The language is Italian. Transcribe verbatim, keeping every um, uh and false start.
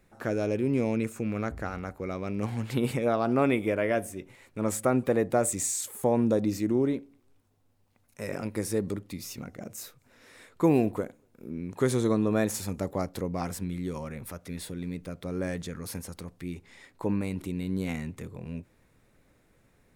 dalle riunioni, fumo una canna con la Vannoni, la Vannoni che ragazzi nonostante l'età si sfonda di siluri, eh, anche se è bruttissima cazzo. Comunque questo secondo me è il sessantaquattro bars migliore, infatti mi sono limitato a leggerlo senza troppi commenti né niente. Comunque